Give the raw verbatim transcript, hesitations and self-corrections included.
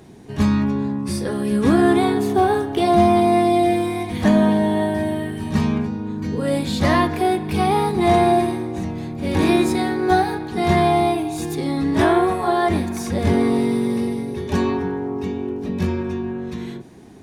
So you wouldn't forget her. Wish I could care less. It isn't my place to know what it says.